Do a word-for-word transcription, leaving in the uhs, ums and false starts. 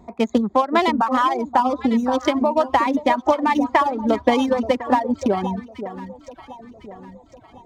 que se informe a la Embajada de Estados Unidos en Bogotá y sean formalizados los pedidos de extradición.